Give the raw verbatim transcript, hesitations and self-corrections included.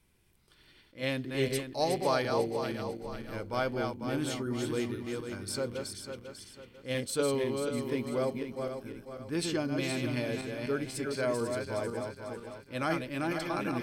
And it's all Bible, uh, Bible ministry related uh, subjects. And so uh, you think, well, this young man had thirty-six hours of Bible, and I and I taught him